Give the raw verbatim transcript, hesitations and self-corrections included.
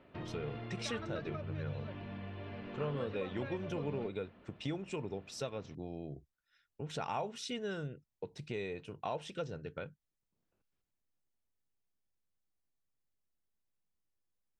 없어요. 택시를 타야 돼요, 그러면. 그러면 네, 요금 적으로, 그러니까 그 비용 적으로 너무 비싸가지고, 혹시 아홉 시는 어떻게 좀 아홉 시까지 안 될까요?